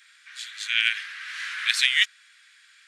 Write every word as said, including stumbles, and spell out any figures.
是不是类似于